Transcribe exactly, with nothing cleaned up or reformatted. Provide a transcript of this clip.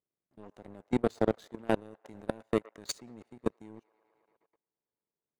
L'alternativa seleccionada tindrà efectes significatius